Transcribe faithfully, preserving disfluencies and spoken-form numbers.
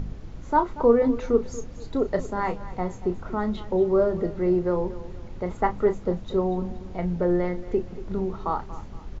South Korean troops stood aside as they crunched over the gravel that separates the zone and Ballistic Blue Hearts.